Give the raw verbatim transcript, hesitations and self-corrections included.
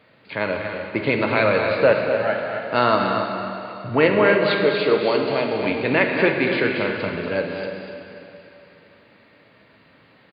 kind of became the highlight of the study. Right. Um, when we're in the Scripture one time a week, and that could be church on Sunday, that's